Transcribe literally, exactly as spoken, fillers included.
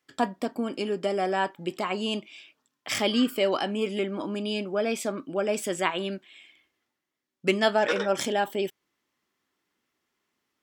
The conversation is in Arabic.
قد تكون له دلالات بتعيين خليفة وأمير للمؤمنين وليس وليس زعيم، بالنظر إنه الخلافة